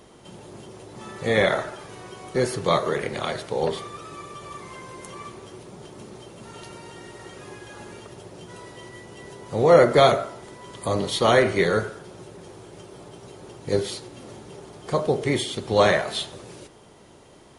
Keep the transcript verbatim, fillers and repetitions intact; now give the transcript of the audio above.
Yeah, it's about ready now, I suppose. And what I've got on the side here is a couple pieces of glass.